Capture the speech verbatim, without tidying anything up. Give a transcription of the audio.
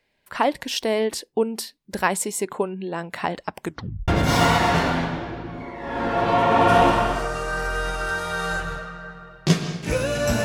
kalt gestellt und dreißig Sekunden lang kalt abgedunsen.